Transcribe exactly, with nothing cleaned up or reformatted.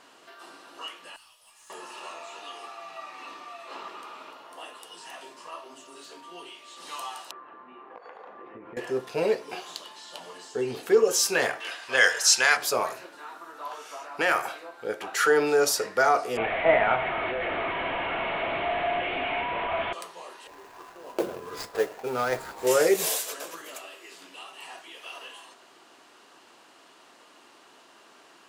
Right now, First Flight Saloon. Michael is having problems with his employees. Get to the point. We can feel it snap. There, it snaps on. Now, we have to trim this about in half. Just take the knife blade.